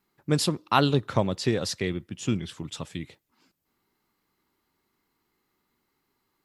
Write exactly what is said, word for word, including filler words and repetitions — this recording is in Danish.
men som aldrig kommer til at skabe betydningsfuld trafik.